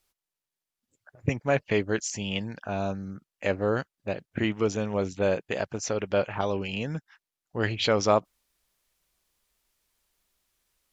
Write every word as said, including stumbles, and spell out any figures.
I think my favorite scene um ever that Creed was in was the the episode about Halloween where he shows up.